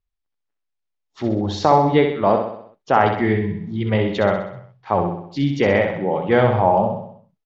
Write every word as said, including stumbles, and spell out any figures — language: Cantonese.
負收益率債券意味著投資者和央行